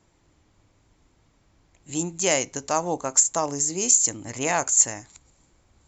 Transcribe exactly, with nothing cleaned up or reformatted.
виндяй до того как стал известен реакция